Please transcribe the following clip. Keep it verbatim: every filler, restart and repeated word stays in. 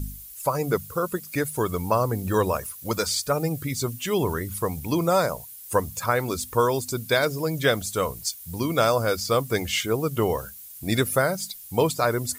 Find the perfect gift for the mom in your life with a stunning piece of jewelry from Blue Nile. From timeless pearls to dazzling gemstones, Blue Nile has something she'll adore. Need it fast? Most items